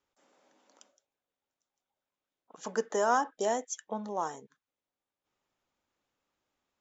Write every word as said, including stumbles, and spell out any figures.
в гта пять онлайн